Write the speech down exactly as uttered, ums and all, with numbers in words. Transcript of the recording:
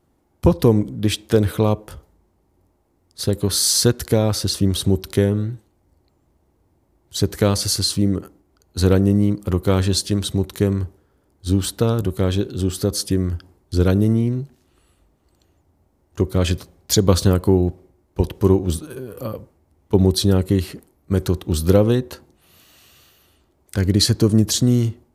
Potom, když ten chlap se jako setká se svým smutkem, setká se se svým zraněním a dokáže s tím smutkem zůstat, dokáže zůstat s tím zraněním, dokáže třeba s nějakou podporou a pomocí nějakých metod uzdravit, tak když se to vnitřní